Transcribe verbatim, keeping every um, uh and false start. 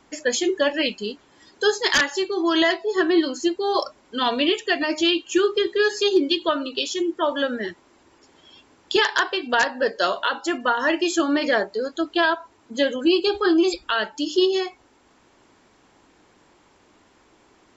Discussion कर रही थी तो उसने आरसी को बोला कि हमें लूसी को नॉमिनेट करना चाहिए। क्यों? क्योंकि उससे हिंदी कम्युनिकेशन प्रॉब्लम है। क्या आप एक बात बताओ, आप जब बाहर के शो में जाते हो तो क्या आप जरूरी है कि आपको इंग्लिश आती ही है?